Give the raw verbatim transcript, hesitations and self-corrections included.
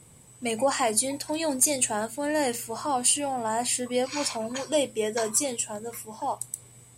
美国海军通用舰船分类符号是用来识别不同类别的舰船的符号。